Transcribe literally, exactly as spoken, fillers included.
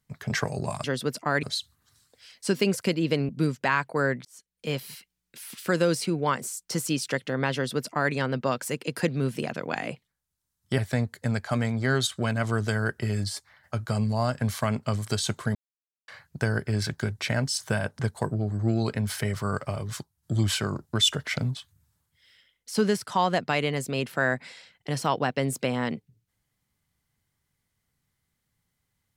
control law. What's already so things could even move backwards if, for those who want to see stricter measures, what's already on the books, it, it could move the other way. Yeah, I think in the coming years, whenever there is a gun law in front of the Supreme Court, there is a good chance that the court will rule in favor of looser restrictions. So this call that Biden has made for an assault weapons ban,